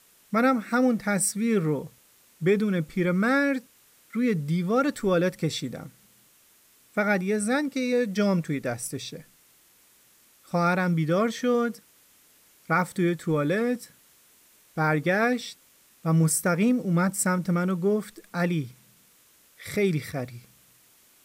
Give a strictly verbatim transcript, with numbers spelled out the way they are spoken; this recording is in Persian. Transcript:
منم همون تصویر رو بدون پیرمرد روی دیوار توالت کشیدم. فقط یه زن که یه جام توی دستشه. خواهرم بیدار شد، رفت توی توالت، برگشت و مستقیم اومد سمت من و گفت علی خیلی خری.